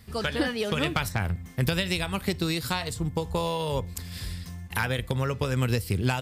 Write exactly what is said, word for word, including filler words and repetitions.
Contra Dios, suele ¿no? pasar. Entonces digamos que tu hija es un poco... A ver, ¿cómo lo podemos decir? La